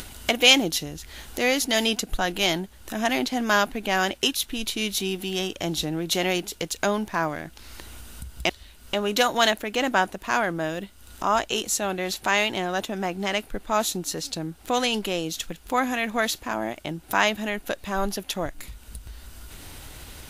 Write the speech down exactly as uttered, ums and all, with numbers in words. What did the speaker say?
Advantages. There is no need to plug in. The one hundred ten mile per gallon H P two G V eight engine regenerates its own power. And we don't want to forget about the power mode. All eight cylinders firing an electromagnetic propulsion system, fully engaged with four hundred horsepower and five hundred foot-pounds of torque.